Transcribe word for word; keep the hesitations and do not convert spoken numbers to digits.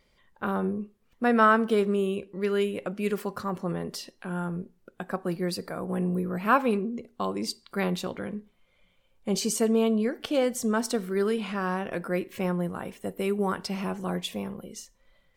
Um, my mom gave me really a beautiful compliment um, a couple of years ago when we were having all these grandchildren. And she said, man, your kids must have really had a great family life, that they want to have large families.